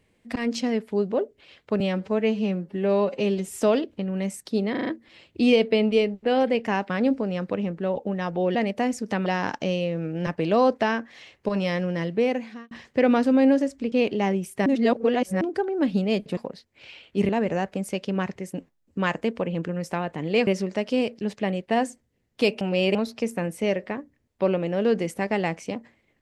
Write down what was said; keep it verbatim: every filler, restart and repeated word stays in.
cancha de fútbol, ponían, por ejemplo, el sol en una esquina y dependiendo de cada tamaño ponían, por ejemplo, una bola, neta de su tamaño, eh, una pelota, ponían una alberja, pero más o menos expliqué la distancia. Yo la distancia nunca me imaginé, yo, y la verdad pensé que Martes, Marte, por ejemplo, no estaba tan lejos. Resulta que los planetas que vemos que están cerca, por lo menos los de esta galaxia,